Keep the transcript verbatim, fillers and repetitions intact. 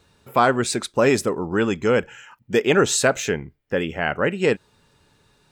five or six plays that were really good. The interception that he had, right? He had